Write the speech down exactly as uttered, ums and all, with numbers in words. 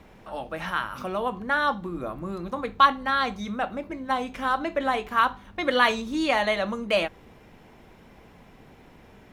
ออกไปหาเขาแล้วแบบหน้าเบื่อมึงต้องไปปั้นหน้ายิ้มแบบไม่เป็นไรครับไม่เป็นไรครับไม่เป็นไรเฮียอะไรล่ะมึงแดก